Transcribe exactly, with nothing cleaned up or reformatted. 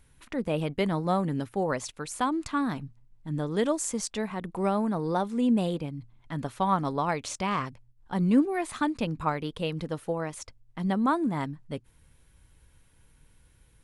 After they had been alone in the forest for some time, and the little sister had grown a lovely maiden, and the fawn a large stag, a numerous hunting party came to the forest, and among them the